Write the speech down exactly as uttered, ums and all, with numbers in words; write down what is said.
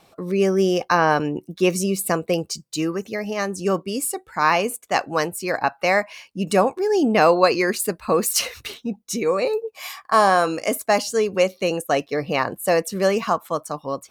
really um, gives you something to do with your hands. You'll be surprised that once you're up there, you don't really know what you're supposed to be doing, um, especially with things like your hands. So it's really helpful to hold